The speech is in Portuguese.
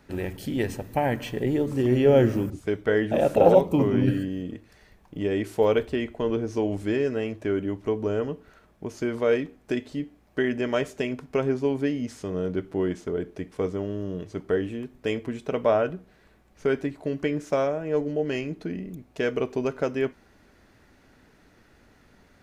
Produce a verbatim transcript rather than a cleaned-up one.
ler aqui essa parte, aí eu, aí eu ajudo. Você perde aí o foco tudo, e, né? E aí fora que aí quando resolver, né, em teoria o problema, você vai ter que perder mais tempo para resolver isso, né? Depois você vai ter que fazer um, você perde tempo de trabalho, você vai ter que compensar em algum momento e quebra toda a cadeia.